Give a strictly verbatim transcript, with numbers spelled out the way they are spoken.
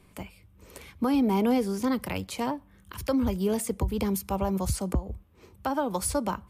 Moje jméno je Zuzana Krajča a v tomhle díle si povídám s Pavlem Vosobou. Pavel Vosoba